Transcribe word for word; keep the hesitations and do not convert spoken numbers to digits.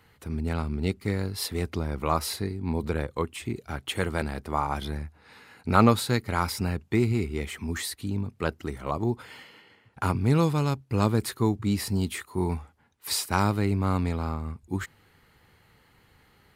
Měla měkké, světlé vlasy, modré oči a červené tváře. Na nose krásné pyhy, jež mužským pletly hlavu, a milovala plaveckou písničku Vstávej, má milá, už